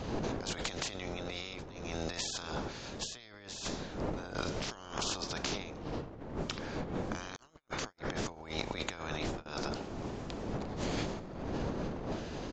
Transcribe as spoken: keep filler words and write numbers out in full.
as we're continuing in the evening in this uh, series, uh, The Triumphs of the King. Uh, I'm going to pray before we, we go any further.